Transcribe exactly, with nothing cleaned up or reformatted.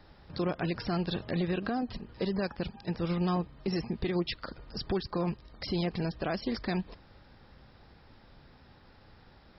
Александр Левергант, редактор этого журнала, известный переводчик с польского Ксения Яковлевна Старосельская.